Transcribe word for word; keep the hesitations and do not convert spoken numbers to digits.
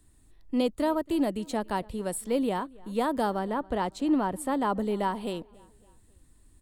नेत्रावती नदीच्या काठी वसलेल्या या गावाला प्राचीन वारसा लाभलेला आहे.